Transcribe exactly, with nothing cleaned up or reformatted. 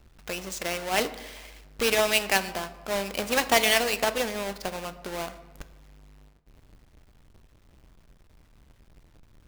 países será igual, pero me encanta. Con, encima está Leonardo DiCaprio, a mí me gusta cómo actúa.